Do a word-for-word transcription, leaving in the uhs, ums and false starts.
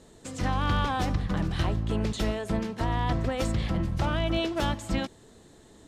Time, I'm hiking trails and pathways and finding rocks to